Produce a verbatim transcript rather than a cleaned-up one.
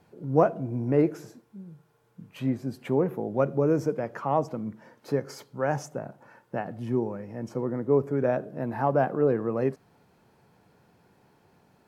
what makes Jesus joyful? What what is it that caused him to express that that joy? And so we're going to go through that and how that really relates.